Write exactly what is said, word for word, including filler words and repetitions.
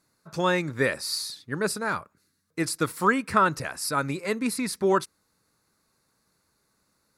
playing this, you're missing out. It's the free contests on the N B C Sports